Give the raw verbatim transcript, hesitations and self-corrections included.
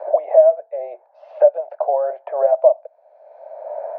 We have a seventh chord to wrap up.